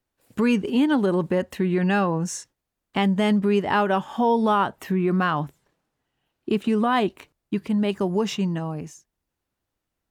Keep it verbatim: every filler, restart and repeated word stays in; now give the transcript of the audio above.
Breathe in a little bit through your nose, and then breathe out a whole lot through your mouth. If you like, you can make a whooshing noise.